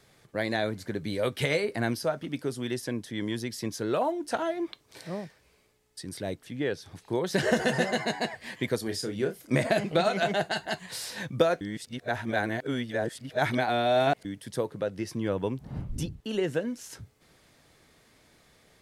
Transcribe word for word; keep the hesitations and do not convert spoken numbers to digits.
right now it's going to be okay. And I'm so happy because we listen to your music since a long time. Oh. Since like a few years, of course, because we're so youth. but, but to talk about this new album, the eleventh